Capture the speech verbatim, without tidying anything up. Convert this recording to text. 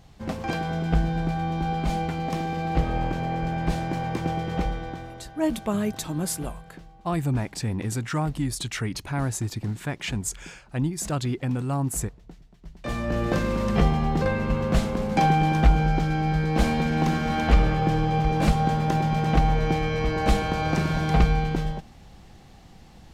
Read by Thomas Locke. Ivermectin is a drug used to treat parasitic infections. A new study in The Lancet